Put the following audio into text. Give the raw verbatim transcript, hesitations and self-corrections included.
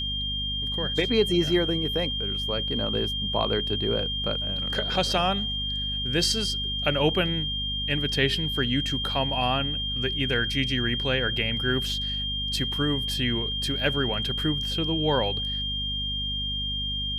Of course. Maybe it's easier yeah. than you think. There's like, you know, they just bother to do it, but I don't know. Hassan, this is an open invitation for you to come on the either G G Replay or Game Groups to prove to to everyone, to prove to the world